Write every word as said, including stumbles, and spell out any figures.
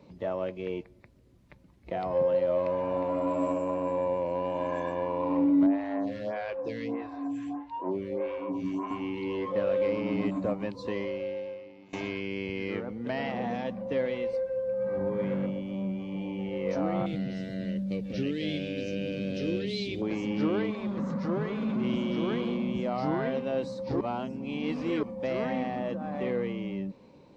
delegate Galileo batteries. We delegate Da Vinci batteries. We are dreams, dreams, we dreams, dreams, we are the Squang Easy batteries.